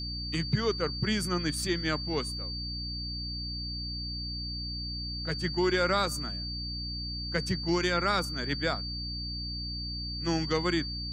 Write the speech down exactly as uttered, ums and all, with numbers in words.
И Петр, признанный всеми апостол. Категория разная. Категория разная, ребят. Но он говорит,